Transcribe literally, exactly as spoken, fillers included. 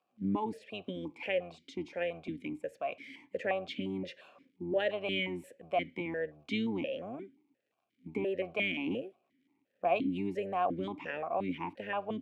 most people tend to try and do things this way. They try and change what it is that they're doing day to day, right? Using that willpower. Oh, you have to have willpower.